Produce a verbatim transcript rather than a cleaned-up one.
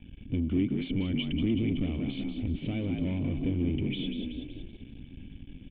The Greeks marched leaving prowess in silent awe of their leaders.